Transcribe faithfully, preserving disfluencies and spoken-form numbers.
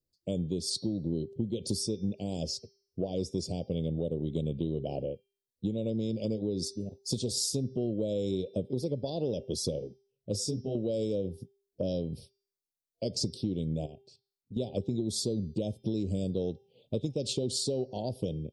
and this school group who get to sit and ask, why is this happening and what are we going to do about it? You know what I mean? And it was yeah. such a simple way of, it was like a bottle episode, a simple way of, of executing that. Yeah, I think it was so deftly handled. I think that show so often